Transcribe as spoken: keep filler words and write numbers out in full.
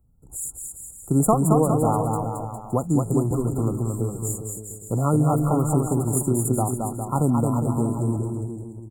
Can you talk more about what these things do for students and how you have conversations with students about how to navigate